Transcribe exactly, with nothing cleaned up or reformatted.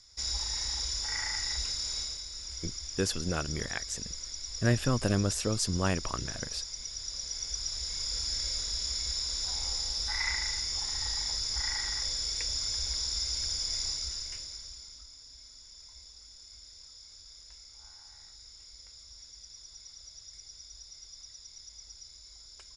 This was not a mere accident, and I felt that I must throw some light upon matters.